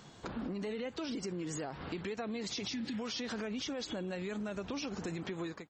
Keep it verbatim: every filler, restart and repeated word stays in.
Не доверять тоже детям нельзя. И при этом, чем ты больше их ограничиваешь, наверное, это тоже как-то не приводит к...